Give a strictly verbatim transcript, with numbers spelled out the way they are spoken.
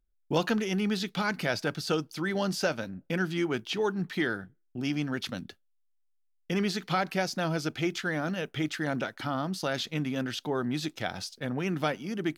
Welcome to Indie Music Podcast, episode three seventeen, interview with Jordan Peer, Leaving Richmond. Indie Music Podcast now has a Patreon at patreon.com slash indie underscore musiccast, and we invite you to become